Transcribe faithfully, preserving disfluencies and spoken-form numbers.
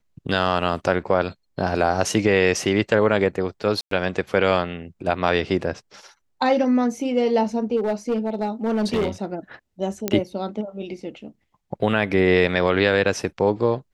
No, no, tal cual. Ah, la- así que si viste alguna que te gustó, solamente fueron las más viejitas. Iron Man sí, de las antiguas, sí, es verdad. Bueno, Sí. antiguas acá, de hace de Ti- eso, antes de dos mil dieciocho. Una que me volví a ver hace poco.